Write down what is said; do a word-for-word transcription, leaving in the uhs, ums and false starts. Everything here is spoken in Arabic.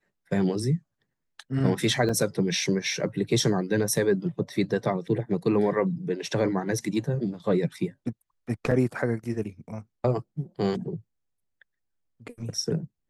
فاهم قصدي؟ فما امم. فيش حاجة ثابتة، مش مش ابلكيشن عندنا ثابت بنحط فيه الداتا على طول. احنا كل مرة بنشتغل مع ناس جديدة نغير فيها. بتكريت حاجه جديده ليهم، اه. اه. آه. جميل. بس